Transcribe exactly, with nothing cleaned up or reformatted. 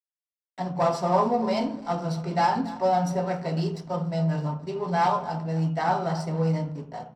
En qualsevol moment, els aspirants poden ser requerits pels membres del tribunal a acreditar la seva identitat.